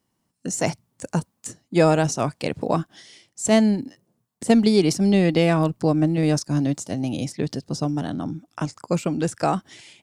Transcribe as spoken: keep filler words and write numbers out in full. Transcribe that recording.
sätt att göra saker på. Sen, sen blir det som nu, det jag håller på med nu, jag ska ha en utställning i slutet på sommaren om allt går som det ska.